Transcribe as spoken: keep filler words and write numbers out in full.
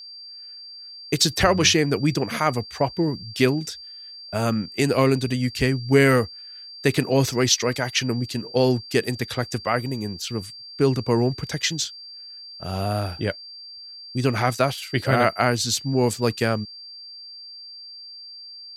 It's a terrible shame that we don't have a proper guild um, in Ireland or the U K where they can authorize strike action and we can all get into collective bargaining and sort of build up our own protections. Uh, yeah. We don't have that. We kind of, uh, ours is more of like, um,